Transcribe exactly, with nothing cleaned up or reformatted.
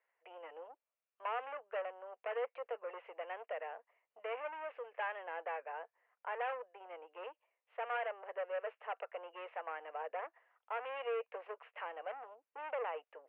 ದೀನನು ಮಾಮ್ಲುಕ್ಗಳನ್ನು ಪದಚ್ಯುತಗೊಳಿಸಿದ ನಂತರ ದೆಹಲಿಯ ಸುಲ್ತಾನನಾದಾಗ ಅಲಾವುದ್ದೀನನಿಗೆ ಸಮಾರಂಭದ ವ್ಯವಸ್ಥಾಪಕನಿಗೆ ಸಮಾನವಾದ ಅಮೀರ್-ಎ-ತುಜುಕ್ ಸ್ಥಾನವನ್ನು ನೀಡಲಾಯಿತು.